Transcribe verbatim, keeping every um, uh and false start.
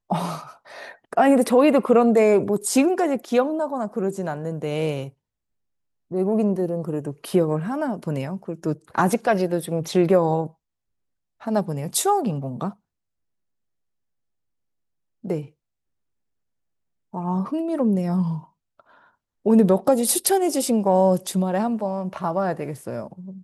아니, 근데 저희도 그런데 뭐 지금까지 기억나거나 그러진 않는데 외국인들은 그래도 기억을 하나 보네요. 그리고 또 아직까지도 좀 즐겨 하나 보네요. 추억인 건가? 네. 아, 흥미롭네요. 오늘 몇 가지 추천해 주신 거 주말에 한번 봐봐야 되겠어요.